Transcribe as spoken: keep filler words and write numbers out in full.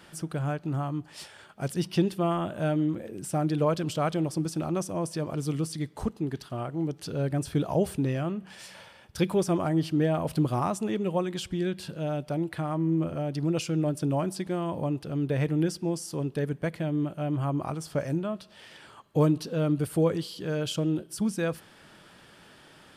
zugehalten haben. Als ich Kind war, ähm, sahen die Leute im Stadion noch so ein bisschen anders aus. Die haben alle so lustige Kutten getragen mit äh, ganz viel Aufnähern. Trikots haben eigentlich mehr auf dem Rasen eben eine Rolle gespielt. Äh, dann kamen äh, die wunderschönen neunzehnhundertneunziger und ähm, der Hedonismus und David Beckham ähm, haben alles verändert. Und ähm, bevor ich äh, schon zu sehr